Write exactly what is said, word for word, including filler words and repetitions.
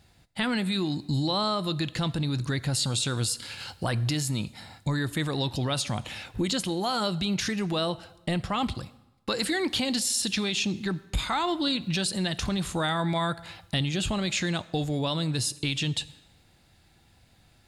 How many of you love a good company with great customer service like Disney or your favorite local restaurant? We just love being treated well and promptly. But if you're in Candace's situation, you're probably just in that twenty-four hour mark and you just want to make sure you're not overwhelming this agent.